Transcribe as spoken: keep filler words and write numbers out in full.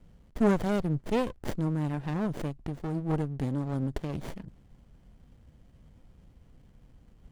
To have had him fixed, no matter how effectively, would have been a limitation.